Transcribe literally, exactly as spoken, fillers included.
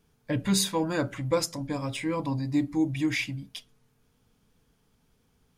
Elle peut se former à plus basse température dans des dépôts biochimiques.